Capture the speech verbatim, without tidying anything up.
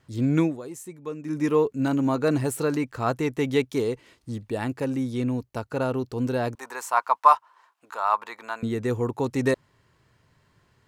ಇನ್ನೂ ವಯಸ್ಸಿಗ್ ಬಂದಿಲ್ದಿರೋ ನನ್ ಮಗನ್ ಹೆಸ್ರಲ್ಲಿ ಖಾತೆ ತೆಗ್ಯಕ್ಕೆ ಈ ಬ್ಯಾಂಕಲ್ಲಿ ಏನೂ ತಕರಾರು, ತೊಂದ್ರೆ ಆಗ್ದಿದ್ರೆ ಸಾಕಪ್ಪ! ಗಾಬ್ರಿಗ್ ನನ್ ಎದೆ ಹೊಡ್ಕೋತಿದೆ.